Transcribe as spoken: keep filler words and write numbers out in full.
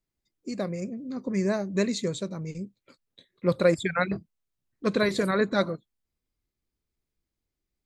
Y también una comida deliciosa también. Los tradicionales, los tradicionales tacos.